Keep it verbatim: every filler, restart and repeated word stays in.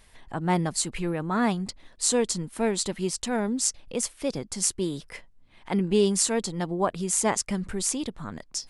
A man of superior mind, certain first of his terms, is fitted to speak, and being certain of what he says can proceed upon it.